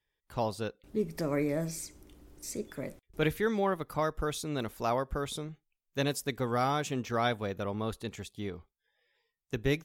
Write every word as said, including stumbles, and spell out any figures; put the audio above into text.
calls it Victoria's Secret. But if you're more of a car person than a flower person, then it's the garage and driveway that'll most interest you. The big